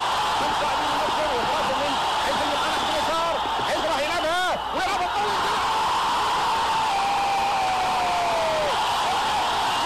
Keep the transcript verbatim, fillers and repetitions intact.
تنفع من المشهور وخلاص من حيث المنحنى باليسار حيث راح يلعبها ويلعب الطول